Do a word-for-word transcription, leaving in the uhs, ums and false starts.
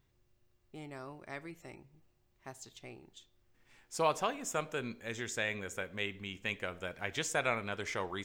You know, everything has to change. So I'll tell you something as you're saying this that made me think of that. I just said on another show recently.